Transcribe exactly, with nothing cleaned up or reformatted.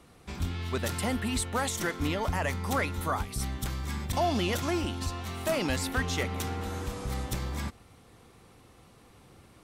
with a ten-piece breast strip meal at a great price. Only at Lee's, famous for chicken.